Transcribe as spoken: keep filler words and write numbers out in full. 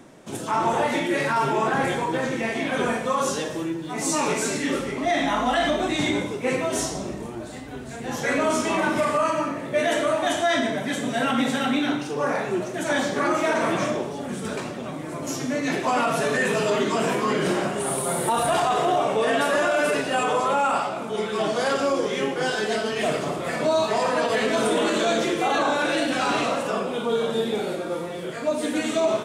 Αγορά έχει κοπέφει για γήπεδο εντός. Εσύ, εσύ. Ναι, αγορά έχει κοπέφει για γήπεδο. Εντός. Ενός μήνα δύο χρόνων. Πες το έμεινε, πες το ένα μήνα, σε ένα μήνα. Ωραία. Πες το έμεινε. Τι σημαίνει αυτό. Όλα ψευδείς το τοπικό συμβούλιο. Αυτό, αυτό. Μπορεί να θέλετε την αγορά του κοπέδου ή πέρα για τον ίδιο. Εγώ, εγώ ψηφίζω. Εγώ ψηφίζω.